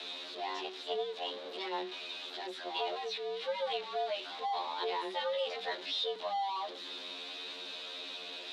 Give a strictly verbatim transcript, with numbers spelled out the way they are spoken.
Yeah, anything, yeah. That's cool. It was really, really cool. I mean, yeah. So many different people.